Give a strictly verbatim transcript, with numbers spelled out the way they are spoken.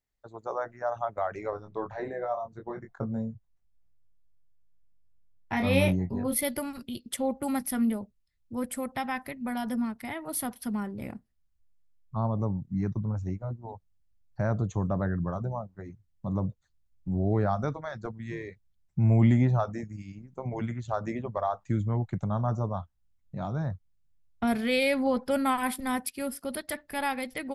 मैं सोचा था कि यार हाँ गाड़ी का वजन तो उठा ही लेगा आराम से, कोई दिक्कत नहीं। पर अरे वही है कि उसे तुम छोटू मत समझो। वो छोटा पैकेट बड़ा धमाका है, वो सब संभाल लेगा। हाँ मतलब ये तो तुमने सही कहा कि वो है तो छोटा पैकेट बड़ा दिमाग का ही। मतलब वो याद है तुम्हें जब ये मूली की शादी थी, तो मूली की शादी की जो बारात थी उसमें वो कितना नाचा था, याद है? अरे वो तो नाच नाच के उसको तो चक्कर आ गए थे।